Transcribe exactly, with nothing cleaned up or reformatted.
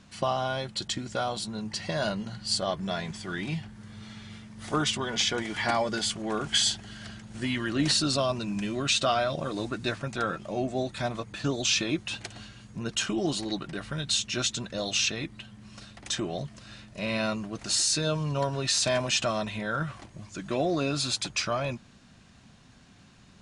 five to two thousand ten Saab nine three. First, we're going to show you how this works. The releases on the newer style are a little bit different. They're an oval, kind of a pill shaped, and the tool is a little bit different. It's just an L-shaped tool, and with the sim normally sandwiched on here, what the goal is is to try and